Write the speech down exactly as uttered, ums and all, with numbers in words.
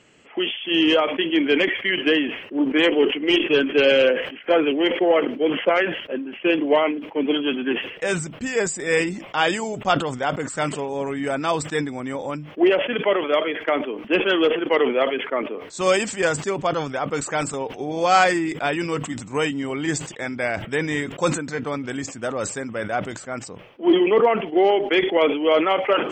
which uh, I think in the next few days we'll be able to meet and uh, discuss the way forward both sides and send one consolidated list. As P S A, are you part of the Apex Council or you are now standing on your own? We are still part of the Apex Council. Definitely we are still part of the Apex Council. So if you are still part of the Apex Council, why are you not withdrawing your list and uh, then uh, concentrate on the list that was sent by the Apex Council? We do not want to go backwards. We are now trying to